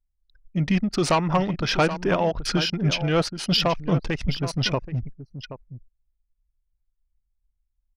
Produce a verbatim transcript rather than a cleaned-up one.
In diesem Zusammenhang unterscheidet er auch zwischen Ingenieurswissenschaften und Technikwissenschaften.